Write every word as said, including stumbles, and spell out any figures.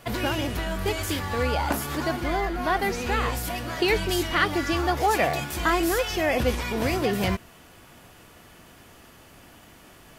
Patronus sixty-three S with a blue leather strap. Here's me packaging the order. I'm not sure if it's really him.